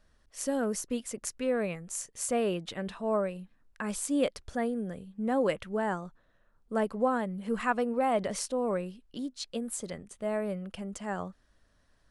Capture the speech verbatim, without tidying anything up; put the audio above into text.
So speaks experience, sage and hoary. I see it plainly, know it well, like one who, having read a story, each incident therein can tell.